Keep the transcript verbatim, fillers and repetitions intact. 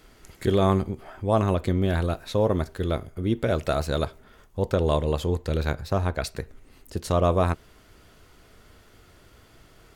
Kyllä on vanhallakin miehellä sormet kyllä vipeltää siellä hotelaudalla suhteellisen sähäkästi. Sitten saadaan vähän